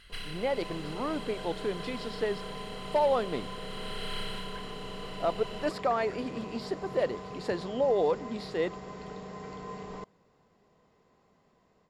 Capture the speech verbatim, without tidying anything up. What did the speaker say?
fanatic and drew people to him. Jesus says, follow me. Uh, but this guy, he, he's sympathetic. He says, Lord, he said,